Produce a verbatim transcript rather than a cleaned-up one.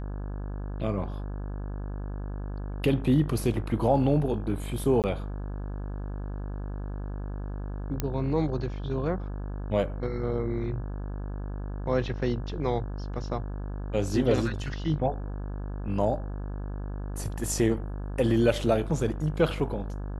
Alors, quel pays possède le plus grand nombre de fuseaux horaires? Plus grand nombre de fuseaux horaires? Ouais, Euh, Ouais, j'ai failli dire. Non, c'est pas ça. vas-y, J'ai dire la vas-y. Turquie. Non, non. C'est, c'est- elle est, la, la réponse, elle est hyper choquante.